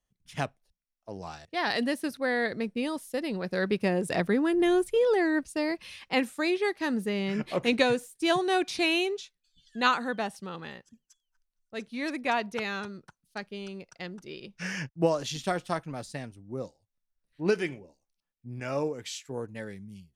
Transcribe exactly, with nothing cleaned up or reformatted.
kept alive. Yeah, and this is where McNeil's sitting with her because everyone knows he loves her. And Frasier comes in okay. and goes, "Still no change?" Not her best moment. Like, you're the goddamn fucking M D. Well, she starts talking about Sam's will. Living will. No extraordinary means.